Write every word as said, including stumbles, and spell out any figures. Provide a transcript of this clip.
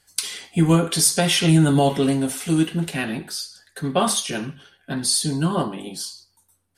He worked especially in the modeling of fluid mechanics, combustion, and tsunamis.